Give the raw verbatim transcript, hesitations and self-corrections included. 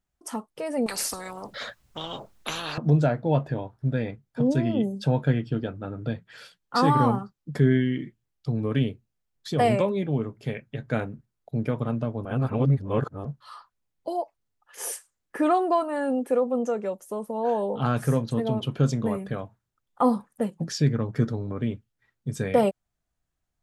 작게 생겼어요. 아, 아, 뭔지 알 것 같아요. 근데 갑자기 음, 정확하게 기억이 안 나는데 혹시 그럼 아, 그 동물이 혹시 네. 엉덩이로 이렇게 약간 공격을 한다거나 하는 그런 거 어, 그런 거는 들어본 적이 없어서 아, 그럼 저 좀 제가, 좁혀진 것 네. 같아요. 어, 네. 혹시 그럼 그 동물이 이제 네.